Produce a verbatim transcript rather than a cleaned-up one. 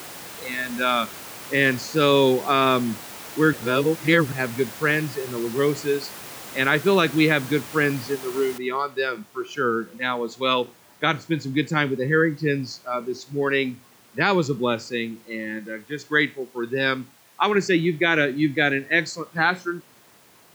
And uh, and so um, we're available here, have good friends in the LaGrosses. And I feel like we have good friends in the room beyond them for sure now as well. Got to spend some good time with the Harringtons uh, this morning. That was a blessing, and I'm just grateful for them. I want to say you've got a you've got an excellent pastor